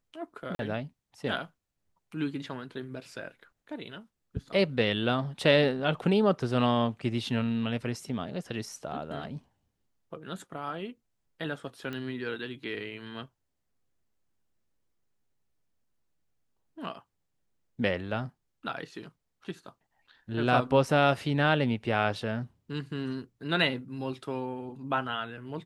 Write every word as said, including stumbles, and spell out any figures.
Ok. Eh dai, sì. Eh, lui che diciamo entra in Berserk. Carina. Questa. È bella. Cioè, alcuni emote sono che dici non, non le faresti mai. Questa ci sta, mm-hmm. dai. Poi uno spray è la sua azione migliore del game. Oh. Bella. Dai, sì, ci sta. La fa... posa finale mi piace. Mm-hmm. Non è molto banale, molto